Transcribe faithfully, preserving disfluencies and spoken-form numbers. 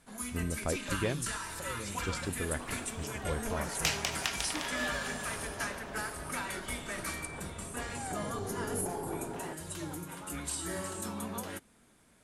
When the fight began, just a director and boy plaster.